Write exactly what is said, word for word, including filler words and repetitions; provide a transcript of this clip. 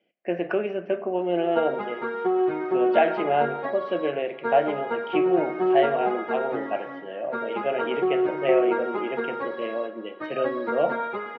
그래서 거기서 듣고 보면은 이제 그 짧지만 코스별로 이렇게 다니면서 기구 사용하는 방법을 가르쳐줘요. 뭐 이거는 이렇게 쓰세요. 이거는 이렇게 쓰세요. 인제 저런 거.